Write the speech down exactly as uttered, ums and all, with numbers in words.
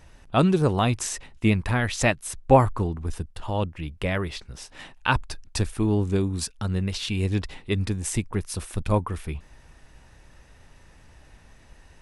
Under the lights, the entire set sparkled with a tawdry garishness, apt to fool those uninitiated into the secrets of photography.